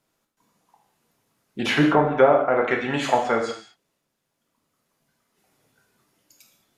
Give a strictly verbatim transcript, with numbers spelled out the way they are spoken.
Il fut candidat à l'Académie française.